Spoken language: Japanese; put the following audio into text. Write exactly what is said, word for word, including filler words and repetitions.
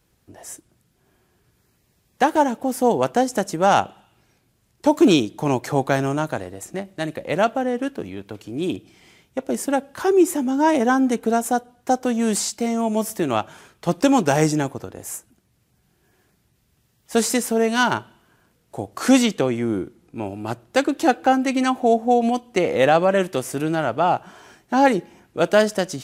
んです。だからこそ私たちは特にこの教会の中でですね、何か選ばれるという時にやっぱりそれは神様が選んでくださったという視点を持つというのはとっても大事なことです。そしてそれがこうくじというもう全く客観的な方法を持って選ばれるとするならば、やはり私たち一